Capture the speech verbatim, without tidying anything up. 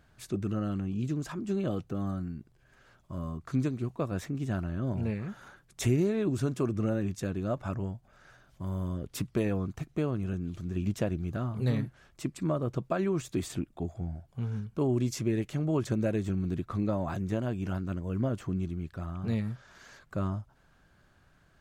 수도 늘어나는 이중 삼중의 어떤 어, 긍정적 효과가 생기잖아요. 네. 제일 우선적으로 늘어나는 일자리가 바로 어, 집배원, 택배원 이런 분들의 일자리입니다. 네. 집집마다 더 빨리 올 수도 있을 거고 음. 또 우리 집에 이렇게 행복을 전달해 주는 분들이 건강하고 안전하게 일을 한다는 거 얼마나 좋은 일입니까? 네. 그러니까